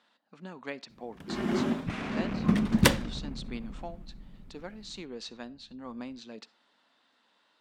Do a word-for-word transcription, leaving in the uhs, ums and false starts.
of no great importance, and I have since been informed to very serious events in Romaine's late